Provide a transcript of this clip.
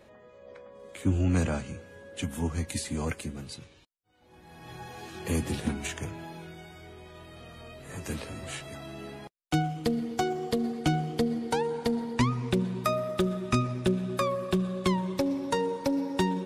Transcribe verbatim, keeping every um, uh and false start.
क्यों हूं मैं राही जब वो है किसी और की मंजिल। ए दिल है मुश्किल, ए दिल है मुश्किल।